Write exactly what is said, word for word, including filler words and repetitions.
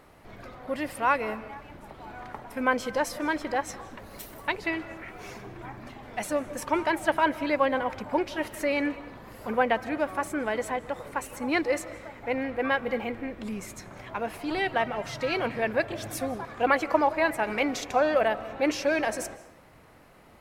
Gute Frage. Für manche das, für manche das. Dankeschön. Also, das kommt ganz drauf an. Viele wollen dann auch die Punktschrift sehen und wollen da drüber fassen, weil das halt doch faszinierend ist, wenn, wenn man mit den Händen liest. Aber viele bleiben auch stehen und hören wirklich zu. Oder manche kommen auch her und sagen, Mensch, toll oder Mensch, schön. Also es